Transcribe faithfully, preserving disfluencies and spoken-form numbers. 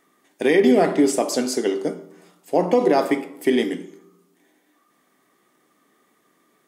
radio active സബ്സ്റ്റൻസുകൾക്ക് photographic ഫിലിമിൽ